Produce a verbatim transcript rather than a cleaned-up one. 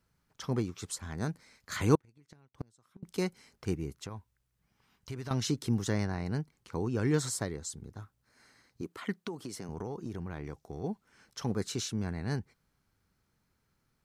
천구백육십사 년 가요 백일장을 통해서 함께 데뷔했죠. 데뷔 당시 김 부자의 나이는 겨우 열여섯 살이었습니다. 이 팔도 기생으로 이름을 알렸고 천구백칠십 년에는